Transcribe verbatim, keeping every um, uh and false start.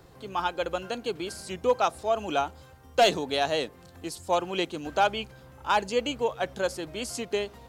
कि महागठबंधन के बीच सीटों का फॉर्मूला तय हो गया है। इस फॉर्मूले के मुताबिक आरजेडी को अठारह से बीस सीटें,